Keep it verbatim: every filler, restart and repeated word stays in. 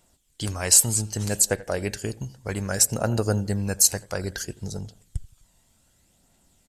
Die meisten sind dem Netzwerk beigetreten, weil die meisten anderen dem Netzwerk beigetreten sind.